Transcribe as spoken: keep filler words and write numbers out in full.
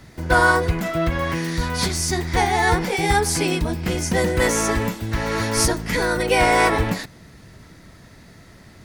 Just to help him see what he's been missing. So come and get him.